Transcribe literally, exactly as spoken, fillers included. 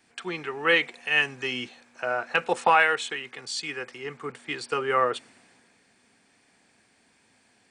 between the rig and the uh, amplifier, so you can see that the input V S W R is